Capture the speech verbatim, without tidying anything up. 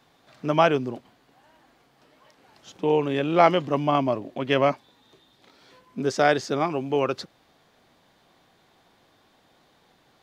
இந்த மாதிரி வந்துடும். ஸ்டோனு எல்லாமே பிரம்மாண்டமாக இருக்கும். ஓகேவா? இந்த சாரீஸ் எல்லாம் ரொம்ப உடச்சி